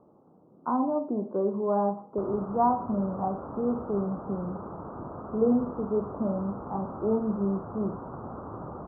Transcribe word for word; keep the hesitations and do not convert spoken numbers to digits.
I know people who have the exact name as J Same Thing, linked with things as O M G C.